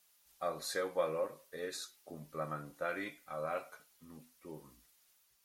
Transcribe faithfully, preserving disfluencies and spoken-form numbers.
El seu valor és complementari a l'arc nocturn.